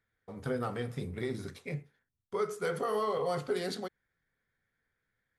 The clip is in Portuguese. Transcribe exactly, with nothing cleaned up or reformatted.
um treinamento em inglês aqui. Putz, daí foi uma, uma experiência muito.